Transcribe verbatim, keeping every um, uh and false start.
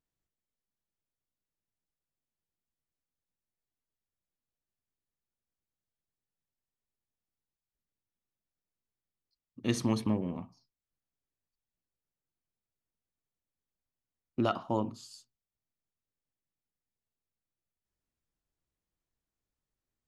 اسمه اسمه لا خالص.